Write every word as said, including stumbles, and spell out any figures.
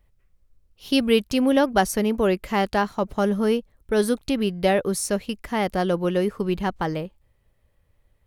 সি বৃত্তিমূলক বাছনি পৰীক্ষা এটা সফল হৈ প্ৰযুক্তিবিদ্যাৰ উচ্চ শিক্ষা এটা লবলৈ সুবিধা পালে